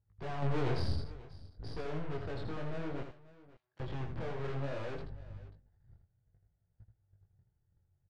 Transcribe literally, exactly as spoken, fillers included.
Down this scene, because we're moving, as you've probably heard,